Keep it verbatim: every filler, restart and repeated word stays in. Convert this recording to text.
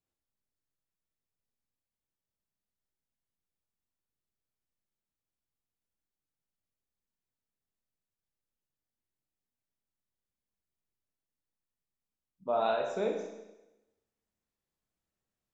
Va, eso es.